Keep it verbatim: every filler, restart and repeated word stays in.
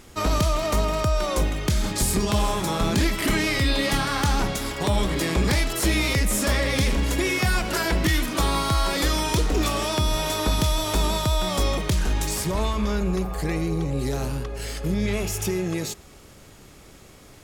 Сломаны крылья огненной птицей, я пробиваю дно. Сломаны крылья вместе не